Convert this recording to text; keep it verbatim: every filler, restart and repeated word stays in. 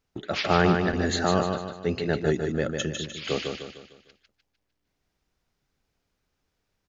a pang in his heart, thinking about the merchant's daughter.